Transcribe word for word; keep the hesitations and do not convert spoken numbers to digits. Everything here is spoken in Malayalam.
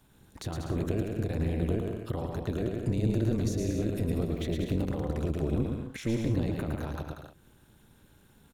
ചാക്കുളികൾ, ഗ്രനേഡുകൾ, റോക്കറ്റുകൾ, നിയന്ത്രിത മിസൈലുകൾ എന്നിവ വിക്ഷേപിക്കുന്ന പ്രവൃത്തികൾ പോലും ഷൂട്ടിംഗായി കണക്കാക്കാം.